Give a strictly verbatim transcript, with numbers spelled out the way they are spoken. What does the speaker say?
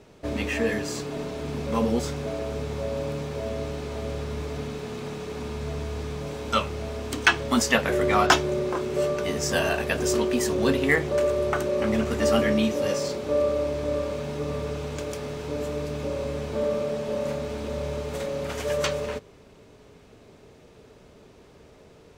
Make sure there's bubbles. Oh, one step I forgot is uh, I got this little piece of wood here. I'm gonna put this underneath this.